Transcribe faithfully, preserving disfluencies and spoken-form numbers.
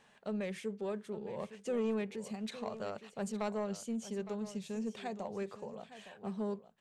呃美食博主，就是因为之前炒的乱七八糟的新奇的东西实在是太倒胃口了，然后